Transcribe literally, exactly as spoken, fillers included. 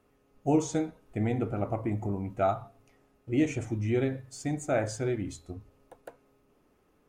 Olsen, temendo per la propria incolumità, riesce a fuggire senza essere visto.